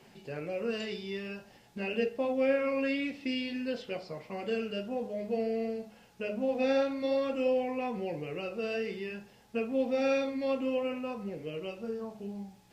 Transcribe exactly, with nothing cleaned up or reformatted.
Dans l'oreille, n'allez pas voir les filles, le soir sans chandelle, de beaux bonbons. Le beau vin m'adore, l'amour me réveille. Le beau vin m'adore, l'amour me réveille en rond.